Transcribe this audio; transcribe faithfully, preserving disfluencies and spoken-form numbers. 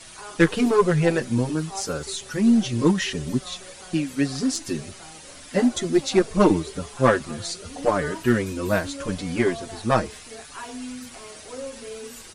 There came over him at moments a strange emotion which he resisted, and to which he opposed the hardness acquired during the last twenty years of his life.